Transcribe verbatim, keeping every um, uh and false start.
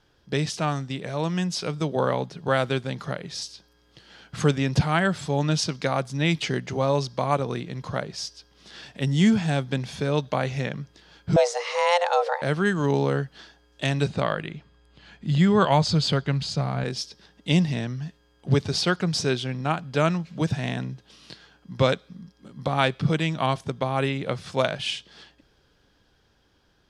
based on the elements of the world rather than Christ. For the entire fullness of God's nature dwells bodily in Christ, and you have been filled by him, who is the head over every ruler and authority. You are also circumcised in him with a circumcision not done with hand, but by putting off the body of flesh